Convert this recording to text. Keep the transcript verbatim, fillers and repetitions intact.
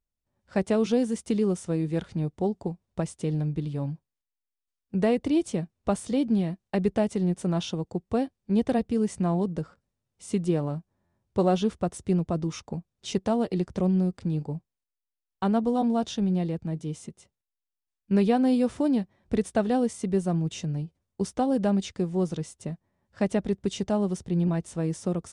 Хотя уже и застелила свою верхнюю полку постельным бельем. Да и третья, последняя, обитательница нашего купе не торопилась на отдых, сидела, положив под спину подушку, читала электронную книгу. Она была младше меня лет на десять. Но я на ее фоне представлялась себе замученной, усталой дамочкой в возрасте, хотя предпочитала воспринимать свои сорок